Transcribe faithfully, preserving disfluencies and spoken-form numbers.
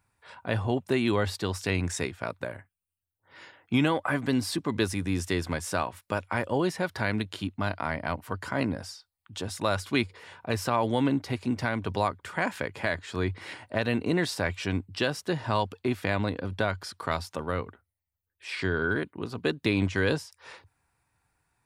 I hope that you are still staying safe out there. You know, I've been super busy these days myself, but I always have time to keep my eye out for kindness. Just last week, I saw a woman taking time to block traffic, actually, at an intersection just to help a family of ducks cross the road. Sure, it was a bit dangerous.